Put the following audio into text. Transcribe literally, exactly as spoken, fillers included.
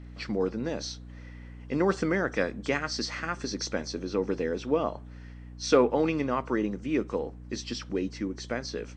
much more than this. In North America, gas is half as expensive as over there as well. So owning and operating a vehicle is just way too expensive.